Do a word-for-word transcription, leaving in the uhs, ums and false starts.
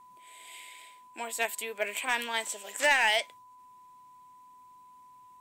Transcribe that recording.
more stuff, do a better timeline, stuff like that.